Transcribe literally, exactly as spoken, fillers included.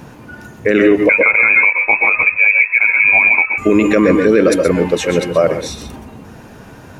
El grupo únicamente de las permutaciones pares.